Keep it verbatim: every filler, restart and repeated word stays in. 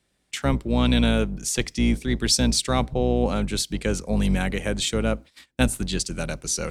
Trump won in a sixty-three percent straw poll uh, just because only MAGA heads showed up. That's the gist of that episode.